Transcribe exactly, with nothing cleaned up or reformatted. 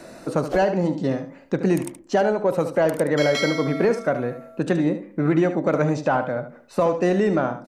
Subscribe नहीं किए हैं तो प्लीज़ चैनल को सब्सक्राइब करके बेल आइकन को भी प्रेस कर ले। तो चलिए वीडियो को करते हैं स्टार्ट। सौतेली माँ